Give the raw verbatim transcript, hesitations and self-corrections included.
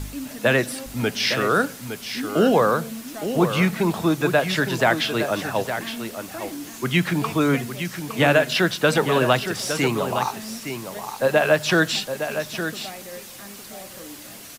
that it's mature, or would you conclude that that church is actually unhealthy? Would you conclude, yeah, that church doesn't really like to sing a lot. That, that, that church, that, that church